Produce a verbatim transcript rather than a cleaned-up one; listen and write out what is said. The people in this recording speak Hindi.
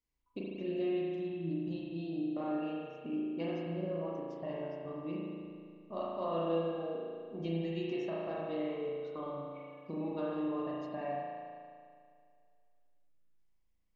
एक लड़की भीगी बागें से, यह सुनने में बहुत अच्छा है यह सॉन्ग भी। और, और जिंदगी के सफर में है एक सॉन्ग, तो वो गाना भी बहुत अच्छा है।